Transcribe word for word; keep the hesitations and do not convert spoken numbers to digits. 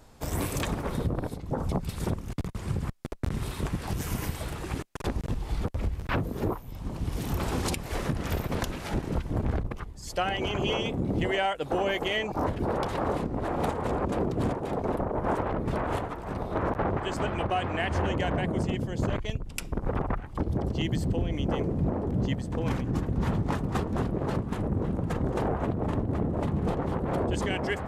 Staying in here, here we are at the buoy again. Just letting the boat naturally go backwards here for a second. Jib is pulling me, Dim. Jib is pulling me. Just going to drift